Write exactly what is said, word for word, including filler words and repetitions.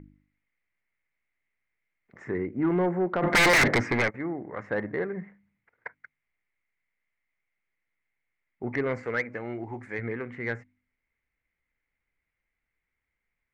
Sei. E o novo Capitão América, você já viu a série dele? O que lançou, né? Que tem um Hulk vermelho, eu não cheguei a assistir.